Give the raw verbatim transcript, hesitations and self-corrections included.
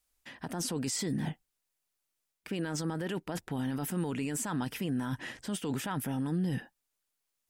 att han såg i syner. Kvinnan som hade ropat på henne var förmodligen samma kvinna som stod framför honom nu.